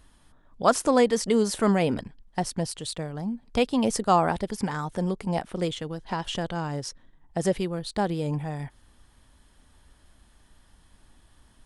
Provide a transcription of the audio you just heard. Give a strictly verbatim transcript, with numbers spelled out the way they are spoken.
"What's the latest news from Raymond?" asked Mister Sterling, taking a cigar out of his mouth and looking at Felicia with half-shut eyes, as if he were studying her.